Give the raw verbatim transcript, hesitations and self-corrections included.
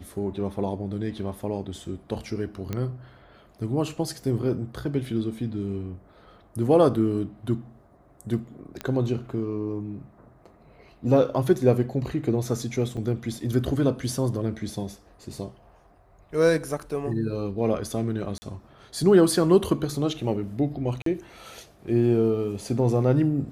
qu'il faut, qu'il va falloir abandonner, qu'il va falloir de se torturer pour rien. Donc moi je pense que c'était une, vraie- une très belle philosophie de, de voilà, de, de, de- comment dire que, il a, en fait il avait compris que dans sa situation d'impuissance, il devait trouver la puissance dans l'impuissance, c'est ça. Ouais, Et exactement. euh, voilà, et ça a mené à ça. Sinon il y a aussi un autre personnage qui m'avait beaucoup marqué, et euh, c'est dans un anime